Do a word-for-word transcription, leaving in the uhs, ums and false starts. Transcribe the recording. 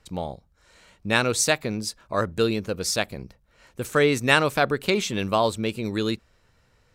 small. Nanoseconds are a billionth of a second. The phrase nanofabrication involves making really